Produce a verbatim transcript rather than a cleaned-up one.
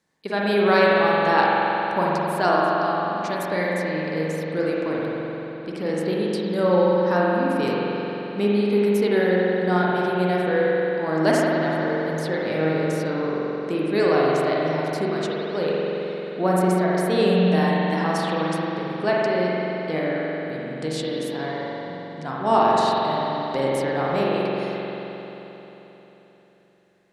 If I may write on that point itself, um, transparency is really important because they need to know how you feel. Maybe you could consider not making an effort or less of an effort in certain areas so they realize that you have too much on your plate. Once they start seeing that the house chores have been neglected, their you know, dishes are not washed, and beds are not made,